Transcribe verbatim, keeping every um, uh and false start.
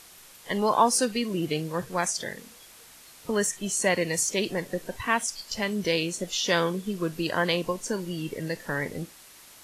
and will also be leaving Northwestern. Polisky said in a statement that the past ten days have shown he would be unable to lead in the current